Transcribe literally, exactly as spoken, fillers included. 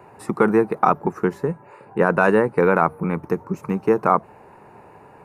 शुरू कर दिया कि आपको फिर से याद आ जाए कि अगर आपने अभी तक कुछ नहीं किया तो आप